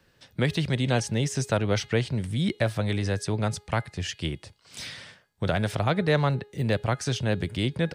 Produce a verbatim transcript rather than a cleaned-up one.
möchte ich mit Ihnen als nächstes darüber sprechen, wie Evangelisation ganz praktisch geht. Und eine Frage, der man in der Praxis schnell begegnet,